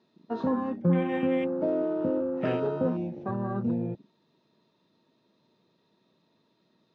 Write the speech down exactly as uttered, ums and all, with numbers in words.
As I pray, Heavenly Father.